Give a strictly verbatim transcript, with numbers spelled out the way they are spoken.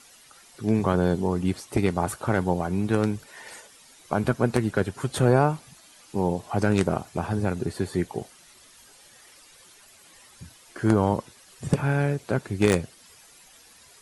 누군가는 뭐 립스틱에 마스카라 뭐 완전 반짝반짝이까지 붙여야 뭐 화장이다 나 하는 사람도 있을 수 있고, 그 어 살짝 그게